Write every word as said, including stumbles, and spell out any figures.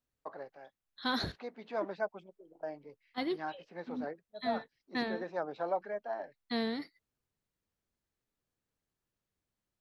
शौक रहता है, हाँ। इसके पीछे हमेशा कुछ ना कुछ बताएंगे अरे कि यहाँ किसी ने सुसाइड किया हाँ, था, इसकी हाँ, वजह से हमेशा लॉक रहता है। हाँ।